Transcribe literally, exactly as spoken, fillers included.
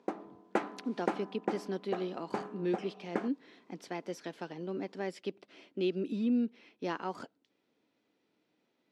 Und dafür gibt es natürlich auch Möglichkeiten, ein zweites Referendum etwa. Es gibt neben ihm ja auch